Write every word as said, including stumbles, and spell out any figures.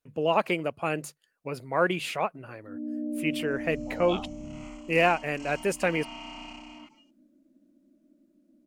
blocking the punt was Marty Schottenheimer, future head coach. Oh, wow. Yeah, and at this time he's